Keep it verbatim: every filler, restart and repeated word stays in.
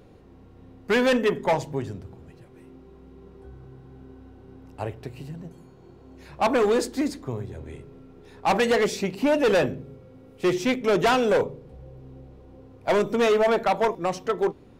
Preventive cost পর্যন্ত কমে যাবে। আরেকটা কি জানেন, আপনার ওয়েস্টেজ কমে যাবে। আপনি যাকে শিখিয়ে দিলেন সে শিখলো, জানলো, এবং তুমি এইভাবে কাপড় নষ্ট কর